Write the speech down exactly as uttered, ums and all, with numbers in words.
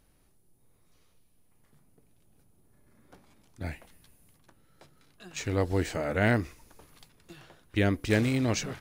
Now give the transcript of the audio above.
Dai. Ce la puoi fare, eh? Pian pianino, cioè.